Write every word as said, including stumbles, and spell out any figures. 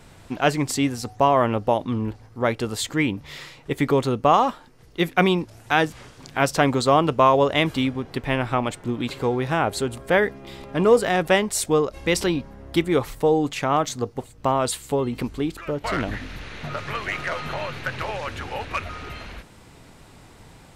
As you can see, there's a bar on the bottom right of the screen. If you go to the bar, if I mean, as as time goes on, the bar will empty, depending on how much Blue Eco we have. So it's very, and those events will basically give you a full charge, so the bar is fully complete. But you know, the Blue Eco caused the door to open.